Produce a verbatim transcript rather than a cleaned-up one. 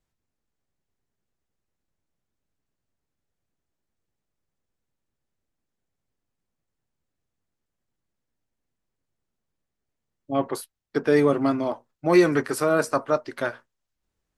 No, pues, ¿qué te digo, hermano? Muy enriquecedora esta plática.